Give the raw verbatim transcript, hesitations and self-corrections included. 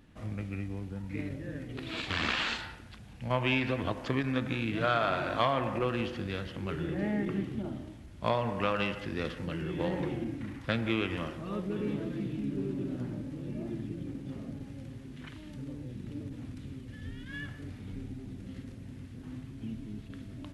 गिरी गोवर्धन की महावीर भक्तबिंद की जय। All glories to the assembled. All glories to the assembled Lord. Thank you very much.